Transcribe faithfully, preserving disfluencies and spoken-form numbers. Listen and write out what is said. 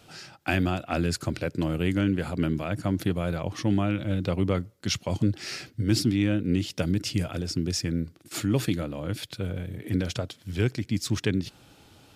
einmal alles komplett neu regeln. Wir haben im Wahlkampf, wir beide auch schon mal äh, darüber gesprochen, müssen wir nicht, damit hier alles ein bisschen fluffiger läuft, äh, in der Stadt wirklich die Zuständigkeit